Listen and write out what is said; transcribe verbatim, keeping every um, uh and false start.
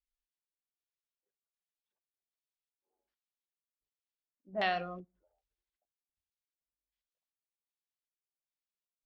Vero.